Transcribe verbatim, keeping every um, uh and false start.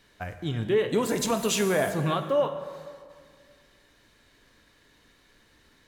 はい、犬でよんさい一番年上。その後